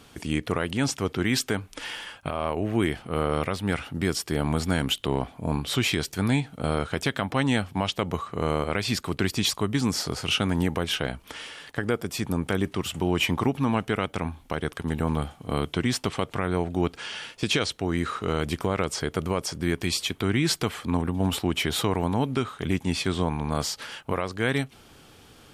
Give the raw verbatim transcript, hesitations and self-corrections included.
И турагентства, туристы. Увы, размер бедствия, мы знаем, что он существенный, хотя компания в масштабах российского туристического бизнеса совершенно небольшая. Когда-то действительно Натали Турс был очень крупным оператором, порядка миллиона туристов отправлял в год. Сейчас по их декларации это двадцать две тысячи туристов, но в любом случае сорван отдых, летний сезон у нас в разгаре.